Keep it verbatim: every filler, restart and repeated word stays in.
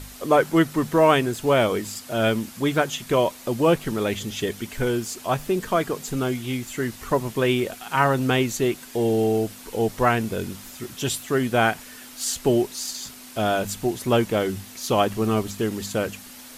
like with, with Brian as well, is um, we've actually got a working relationship because I think I got to know you through probably Aaron Mazik or or Brandon, th- just through that sports uh, sports logo side when I was doing research